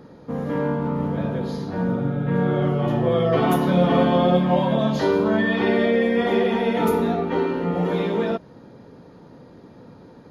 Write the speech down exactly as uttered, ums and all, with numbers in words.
Whether summer or autumn or spring,